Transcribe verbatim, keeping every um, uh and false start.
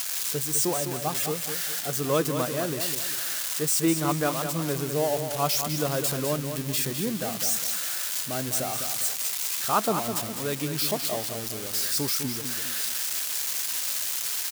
Das ist so eine Waffe. Also Leute, mal ehrlich. Deswegen haben wir am Anfang der Saison auch ein paar Spiele halt verloren, die du nicht verlieren darfst. Meines Erachtens. Gerade am Anfang. Oder gegen Schott auch oder sowas. So Spiele.